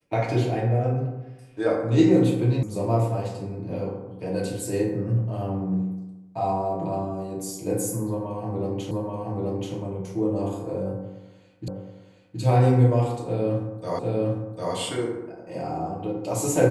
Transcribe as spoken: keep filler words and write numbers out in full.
Praktisch einladen. Ja. Ne, und ich bin im Sommer fahre ich den, äh, relativ selten. Ähm, aber jetzt letzten Sommer haben wir damit schon mal haben wir damit schon mal 'ne Tour nach, äh, Italien gemacht, äh, Ja. äh Ja, schön. ja, d das ist halt